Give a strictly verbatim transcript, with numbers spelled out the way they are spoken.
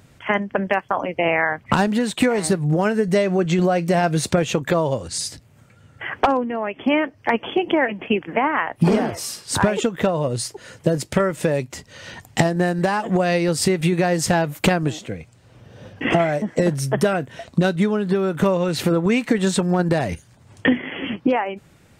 tenth, I'm definitely there. I'm just curious, and if one of the day, would you like to have a special co-host? Oh, no, I can't I can't guarantee that. Yes, special I, co-host. That's perfect. And then that way, you'll see if you guys have chemistry. All right, it's done. Now, do you want to do a co-host for the week or just in one day? Yeah,